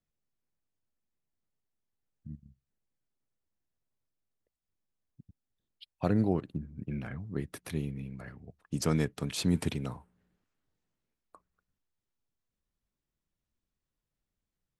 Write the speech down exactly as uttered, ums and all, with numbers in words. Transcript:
음. 다른 거 있, 있나요? 웨이트 트레이닝 말고 이전에 했던 취미들이나.